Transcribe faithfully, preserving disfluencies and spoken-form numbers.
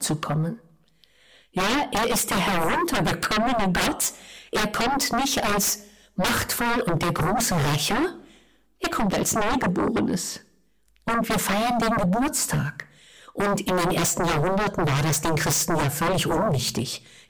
zu kommen. Ja, er ist der heruntergekommene Gott. Er kommt nicht als machtvoll und der große Rächer. Er kommt als Neugeborenes. Und wir feiern den Geburtstag. Und in den ersten Jahrhunderten war das den Christen ja völlig unwichtig.